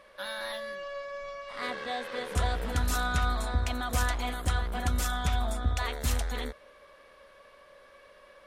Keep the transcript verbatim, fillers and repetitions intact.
I just this well put them on. In my Y S L put them on. Like you couldn't.